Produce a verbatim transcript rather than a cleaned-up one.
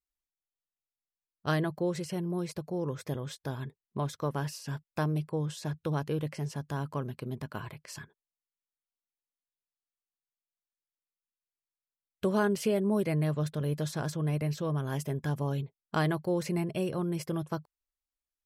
Aino Kuusisen muisto kuulustelustaan Moskovassa tammikuussa tuhatyhdeksänsataakolmekymmentäkahdeksan. Tuhansien muiden Neuvostoliitossa asuneiden suomalaisten tavoin Aino Kuusinen ei onnistunut vakuuttamaan